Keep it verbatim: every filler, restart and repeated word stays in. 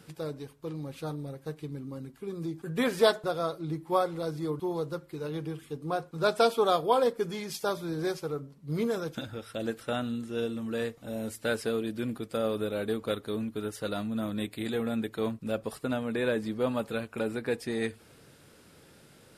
ته د خپل مشال مرکه کې ملمانه کړم دي. ډیر زیات دغه لیکوال راځي او تو ادب کې دغه ډیر خدمات دا تاسو راغواړئ کدي تاسو دې سره مینه ده. خالد خان ز لمړی تاسو اوریدونکو ته او د رادیو کارکونکو د سلامونه او نیکی له وړاندې کوم. دا پښتنه ډیر عجیبه مطرح کړه ځکه چې